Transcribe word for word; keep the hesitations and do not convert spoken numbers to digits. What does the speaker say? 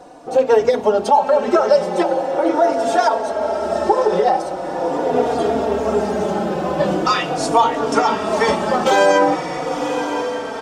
Take it again from the top. There we go, ladies and gentlemen. Are you ready to shout? Woo, yes. Eins, zwei, drei, vier.